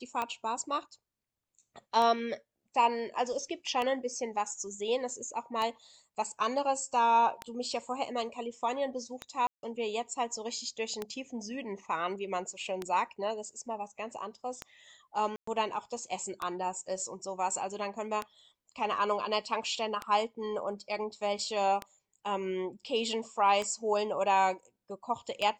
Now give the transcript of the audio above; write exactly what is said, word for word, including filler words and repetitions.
die Fahrt Spaß macht. Ähm, dann, also es gibt schon ein bisschen was zu sehen. Es ist auch mal was anderes, da du mich ja vorher immer in Kalifornien besucht hast und wir jetzt halt so richtig durch den tiefen Süden fahren, wie man so schön sagt, ne? Das ist mal was ganz anderes, ähm, wo dann auch das Essen anders ist und sowas. Also dann können wir, keine Ahnung, an der Tankstelle halten und irgendwelche ähm, Cajun Fries holen oder gekochte Erdbeeren